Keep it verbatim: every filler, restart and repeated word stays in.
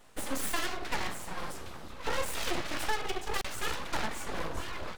for sandcastles. Let's take the topic to sandcastles.